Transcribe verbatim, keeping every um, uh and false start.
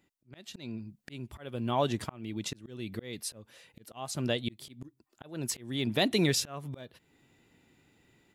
mentioning being part of a knowledge economy, which is really great. So it's awesome that you keep, I wouldn't say reinventing yourself, but